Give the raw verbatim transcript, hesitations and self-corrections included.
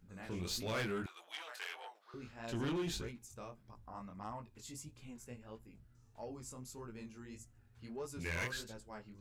from the slider to the wheel table really has to release great it. stuff on the mound. It's just he can't stay healthy. Always some sort of injuries. He was a starter. That's why he was